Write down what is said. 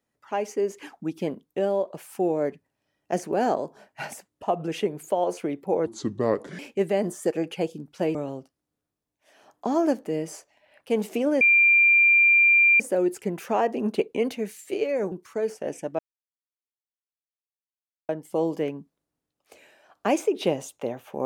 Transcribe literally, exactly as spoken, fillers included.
prices we can ill afford, as well as publishing false reports about events that are taking place in the world. All of this can feel as though it's contriving to interfere in the process of unfolding. I suggest, therefore,